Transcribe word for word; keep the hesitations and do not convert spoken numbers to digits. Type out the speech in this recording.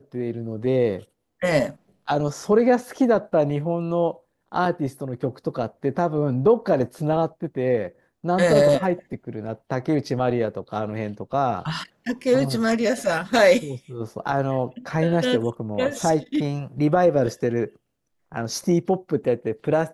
ているので、ええ。あの、それが好きだった日本のアーティストの曲とかって多分どっかでつながってて、なえんとなく入っえ。てくるな。竹内まりやとかあの辺とか、あ、竹内うん、まりやさん。はそうい。そうそう。あの、買いましたよ、懐僕も。かしい。最近リバイバルしてる、あの、シティポップってやって、プラス